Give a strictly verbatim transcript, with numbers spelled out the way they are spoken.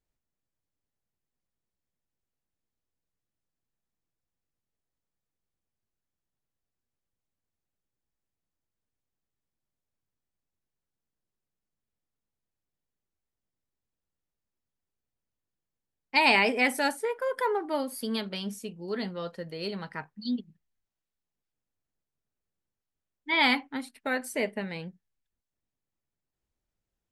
É, aí é só você colocar uma bolsinha bem segura em volta dele, uma capinha. É, acho que pode ser também.